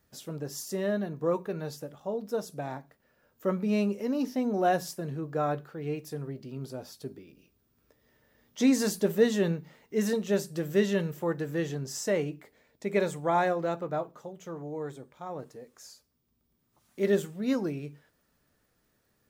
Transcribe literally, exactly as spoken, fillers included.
from the sin and brokenness that holds us back from being anything less than who God creates and redeems us to be. Jesus' division isn't just division for division's sake to get us riled up about culture wars or politics. It is really